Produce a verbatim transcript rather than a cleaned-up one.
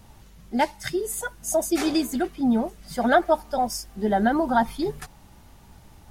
L'actrice sensibilise l'opinion sur l'importance de la mammographie.